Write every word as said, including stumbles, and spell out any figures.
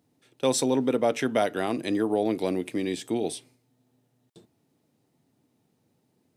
Tell us a little bit about your background and your role in Glenwood Community Schools.